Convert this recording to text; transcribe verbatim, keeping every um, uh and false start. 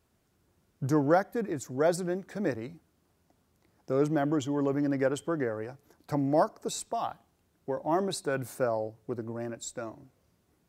directed its resident committee, those members who were living in the Gettysburg area, to mark the spot where Armistead fell with a granite stone.